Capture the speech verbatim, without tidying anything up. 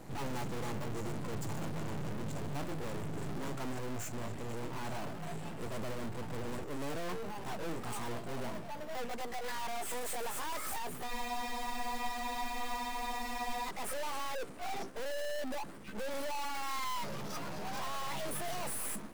dan aturan periódico Charla Provincial Capitol ng Camarines Norte ngayong araw. Ikadalawamput dalawang Enero, taong kasalukuyan. Ay magandang araw po sa lahat at uh, kasiyahan with the uh, A C S